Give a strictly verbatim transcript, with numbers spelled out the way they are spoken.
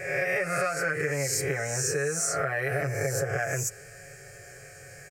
it's also giving experiences, right, and things like that. And